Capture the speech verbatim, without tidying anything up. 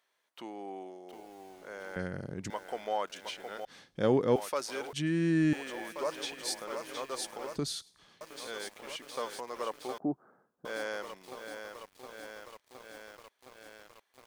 É, de uma commodity, né? É o, é o fazer de, do artista, né? No final das contas, é, que o Chico estava falando agora há pouco, é, é, é,